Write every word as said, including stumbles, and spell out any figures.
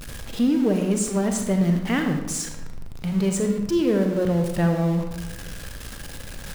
He weighs less than an ounce and is a dear little fellow.